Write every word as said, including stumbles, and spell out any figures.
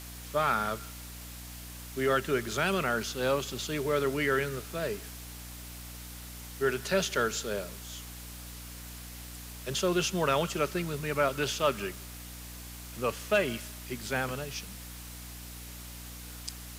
five, we are to examine ourselves to see whether we are in the faith. We are to test ourselves. And so this morning, I want you to think with me about this subject, the faith examination.